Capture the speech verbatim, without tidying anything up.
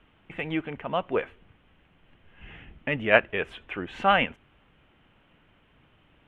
anything you can come up with. And yet it's through science